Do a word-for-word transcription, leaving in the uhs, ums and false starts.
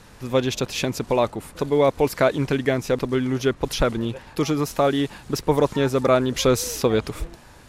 dwadzieścia tysięcy Polaków. To była polska inteligencja, to byli ludzie potrzebni, którzy zostali bezpowrotnie zabrani przez Sowietów.